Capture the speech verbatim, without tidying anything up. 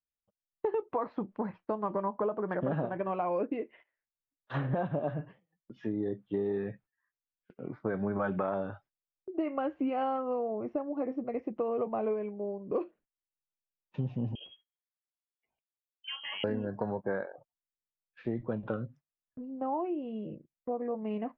Por supuesto, no conozco a la primera persona que no la odie. Sí, es que fue muy malvada. Demasiado. Esa mujer se merece todo lo malo del mundo. Oye, como que, sí, cuentan. No, y por lo menos